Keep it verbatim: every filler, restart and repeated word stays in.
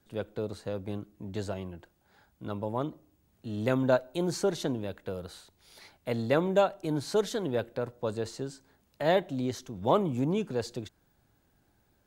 vectors have been designed. Number one, lambda insertion vectors. A lambda insertion vector possesses at least one unique restriction